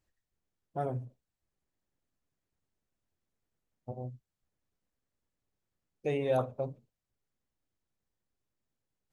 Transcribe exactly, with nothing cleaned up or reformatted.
हाँ हाँ, सही है आपका।